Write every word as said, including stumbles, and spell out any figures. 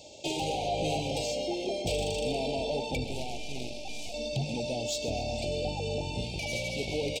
Mama open block, no don't stop. Your boy